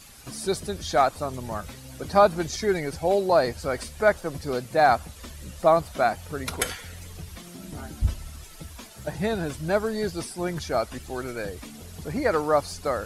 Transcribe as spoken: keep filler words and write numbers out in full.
consistent shots on the mark. But Todd's been shooting his whole life, so I expect him to adapt and bounce back pretty quick. A hen has never used a slingshot before today, so he had a rough start.